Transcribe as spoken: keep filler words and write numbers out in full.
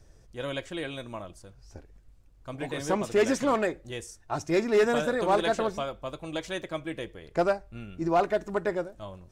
ఇరవై లక్షల ఇళ్ల నిర్మాణాలు సార్. సరే, కంప్లీట్ సమ్ స్టేజెస్ లో ఉన్నాయి. ఆ స్టేజ్ లో ఏదైనా సరే వాళ్ళు కట్టవచ్చు. పదకొండు లక్షలు అయితే కంప్లీట్ అయిపోయాయి కదా, ఇది వాళ్ళు కట్టబట్టే కదా. అవును.